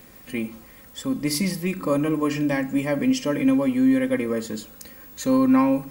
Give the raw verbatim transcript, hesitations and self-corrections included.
three. So this is the kernel version that we have installed in our U Eureka devices. So now